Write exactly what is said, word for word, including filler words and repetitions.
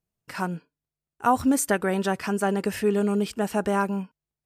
kann. Auch Mister Granger kann seine Gefühle nun nicht mehr verbergen.